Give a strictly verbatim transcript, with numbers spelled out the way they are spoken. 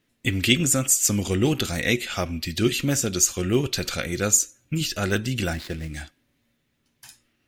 Im Gegensatz zum Reuleaux-Dreieck haben die Durchmesser des Reuleaux-Tetraeders nicht alle die gleiche Länge.